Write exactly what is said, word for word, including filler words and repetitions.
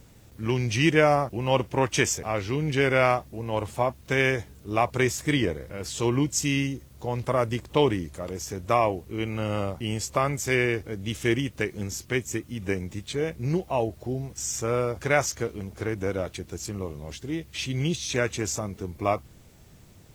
lungirea unor procese, ajungerea unor fapte la prescriere, soluții contradictorii care se dau în instanțe diferite, în spețe identice, nu au cum să crească încrederea cetățenilor noștri și nici ceea ce s-a întâmplat